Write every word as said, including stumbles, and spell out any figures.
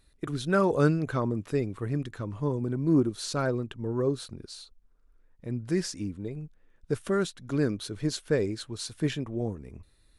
It was no uncommon thing for him to come home in a mood of silent moroseness, and this evening the first glimpse of his face was sufficient warning.